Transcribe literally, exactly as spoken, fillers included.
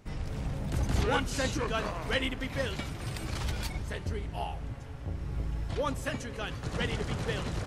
One sentry gun ready to be built. Sentry armed. One sentry gun ready to be built.